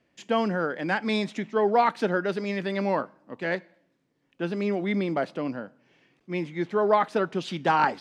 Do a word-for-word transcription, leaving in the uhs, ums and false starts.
stone her, and that means to throw rocks at her. Doesn't mean anything anymore, okay? Doesn't mean what we mean by stone her. It means you throw rocks at her till she dies.